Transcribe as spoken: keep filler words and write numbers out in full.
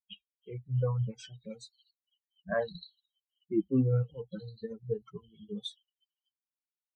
taking down their shutters, and people were opening their bedroom windows.